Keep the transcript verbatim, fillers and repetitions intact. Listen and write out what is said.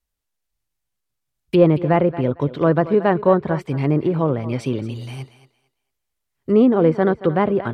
Pienet väripilkut loivat hyvän kontrastin hänen iholleen ja silmilleen. Niin oli sanottu värian